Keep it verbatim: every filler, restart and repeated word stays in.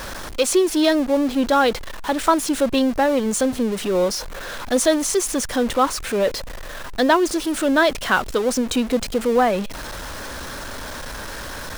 It seems the young woman who died had a fancy for being buried in something of yours, and so the sisters come to ask for it, and I was looking for a nightcap that wasn't too good to give away."